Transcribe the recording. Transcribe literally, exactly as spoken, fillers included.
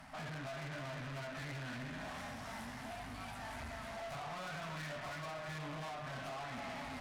அஜன் வரிகள் வரைகளால் தெரிகிறது. தமிழகனுடைய பண்பாட்டை உருவாக்க தாய்